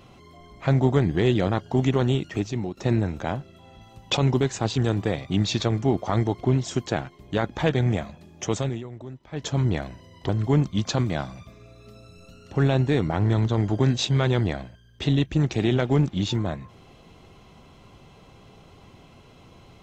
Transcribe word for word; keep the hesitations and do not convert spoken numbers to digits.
한국은 왜 연합국 일원이 되지 못했는가? 천구백사십 년대 임시정부 광복군 숫자 약 팔백 명, 조선의용군 팔천 명, 돈군 이천 명, 폴란드 망명정부군 십만여 명, 필리핀 게릴라군 이십만,